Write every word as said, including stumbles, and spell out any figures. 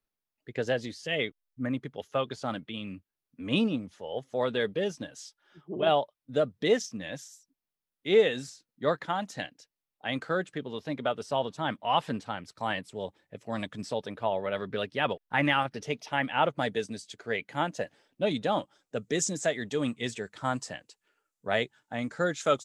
Because as you say, many people focus on it being meaningful for their business. Mm-hmm. Well, the business is your content. I encourage people to think about this all the time. Oftentimes clients will, if we're in a consulting call or whatever, be like, yeah, but I now have to take time out of my business to create content. No, you don't. The business that you're doing is your content, right? I encourage folks